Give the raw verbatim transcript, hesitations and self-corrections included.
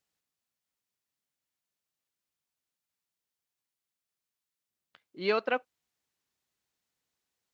E outra